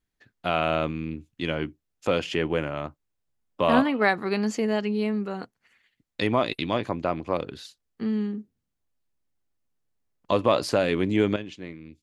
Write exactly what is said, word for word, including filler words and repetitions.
um, you know, first year winner. But I don't think we're ever going to see that again, but he might he might come damn close. Mm. I was about to say, when you were mentioning